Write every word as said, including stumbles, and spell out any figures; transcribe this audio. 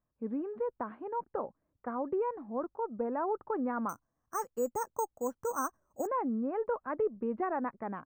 ᱨᱤᱱ ᱨᱮ ᱛᱟᱦᱮᱱ ᱚᱠᱛᱚ ᱠᱟᱹᱣᱰᱤᱭᱟᱱ ᱦᱚᱲ ᱠᱚ ᱵᱮᱞᱟᱹᱣᱩᱴ ᱠᱚ ᱧᱟᱢᱟ ᱟᱨ ᱮᱴᱟᱜ ᱠᱚ ᱠᱚᱥᱴᱚᱜᱼᱟ ᱚᱱᱟ ᱧᱮᱞ ᱫᱚ ᱟᱹᱰᱤ ᱵᱮᱡᱟᱨ ᱟᱱᱟᱜ ᱠᱟᱱᱟ ᱾